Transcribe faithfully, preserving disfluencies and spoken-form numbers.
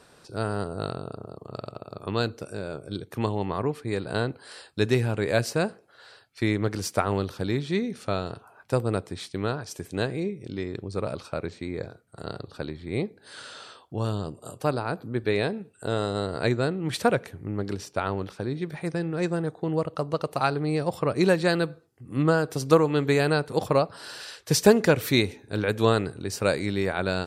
عمان كما هو معروف هي الآن لديها الرئاسة في مجلس التعاون الخليجي، فاحتضنت اجتماع استثنائي لوزراء الخارجية الخليجيين، وطلعت ببيان أيضا مشترك من مجلس التعاون الخليجي، بحيث أنه أيضا يكون ورقة ضغط عالمية أخرى إلى جانب ما تصدره من بيانات أخرى تستنكر فيه العدوان الإسرائيلي على